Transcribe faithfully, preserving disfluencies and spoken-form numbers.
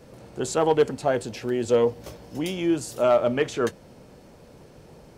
There's several different types of chorizo. We use uh, a mixture of